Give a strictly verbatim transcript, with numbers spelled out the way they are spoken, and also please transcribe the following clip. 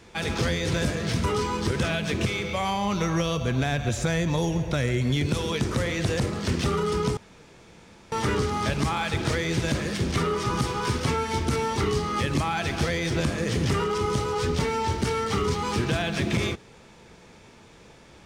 Crazy, you got to keep on the rubbing at the same old thing. You know it's crazy. It's mighty crazy. It's mighty crazy. You got to keep